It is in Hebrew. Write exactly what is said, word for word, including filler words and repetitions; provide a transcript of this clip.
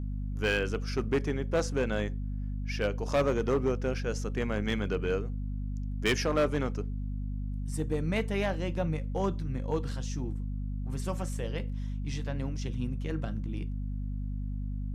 וזה פשוט בלתי נתפס בעיניי, שהכוכב הגדול ביותר שהסרטים האימים מדבר, ואי אפשר להבין אותו. זה באמת היה רגע מאוד מאוד חשוב, ובסוף הסרט יש את הנאום של הינקל באנגלית.